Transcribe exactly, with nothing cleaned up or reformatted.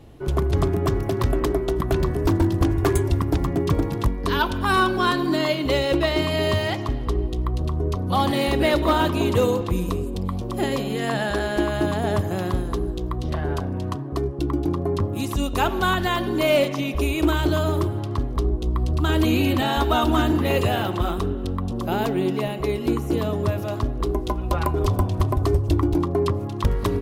Onemekwagidoobi Isuka mmada nneji kimalo Manina ba nwanne gama Karelia delisia weather